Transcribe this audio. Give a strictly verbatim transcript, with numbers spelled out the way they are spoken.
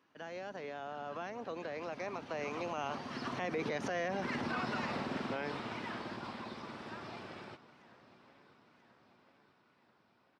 Ở đây á, thì uh, bán thuận tiện là cái mặt tiền nhưng mà hay bị kẹt xe á. Đây.